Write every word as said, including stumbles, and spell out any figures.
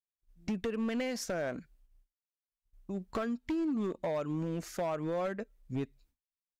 determination to continue or move forward with